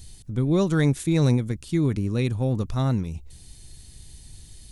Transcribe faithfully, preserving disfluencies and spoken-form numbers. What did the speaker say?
The bewildering feeling of vacuity laid hold upon me.